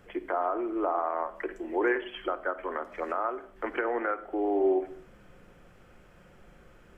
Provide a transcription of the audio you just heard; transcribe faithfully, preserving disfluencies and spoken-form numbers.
Recital la Târgu Mureș, la Teatrul Național, împreună cu